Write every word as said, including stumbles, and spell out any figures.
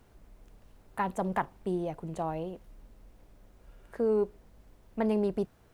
การจำกัดปีอะคุณจอยคือมันยังมีปี